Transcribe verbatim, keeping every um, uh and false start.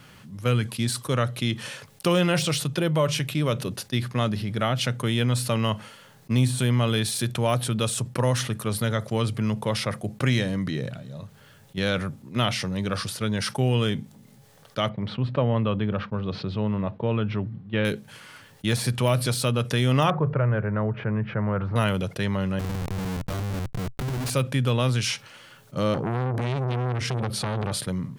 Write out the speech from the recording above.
veliki iskorak i to je nešto što treba očekivati od tih mladih igrača koji jednostavno nisu imali situaciju da su prošli kroz nekakvu ozbiljnu košarku prije N B A-a, jel? Jer, znaš, ono, igraš u srednjoj školi, takvom sustavu, onda odigraš možda sezonu na koledžu, gdje je situacija sada te i onako treneri nauče ničemu jer znaju da te imaju na... Sad ti dolaziš uh, sa odraslim